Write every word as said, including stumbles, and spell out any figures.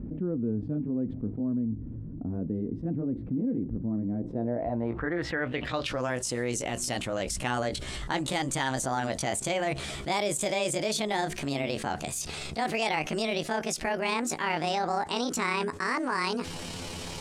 of the Central Lakes Performing, uh, the Central Lakes Community Performing Arts Center, and the producer of the Cultural Arts Series at Central Lakes College. I'm Ken Thomas, along with Tess Taylor. That is today's edition of Community Focus. Don't forget, our Community Focus programs are available anytime online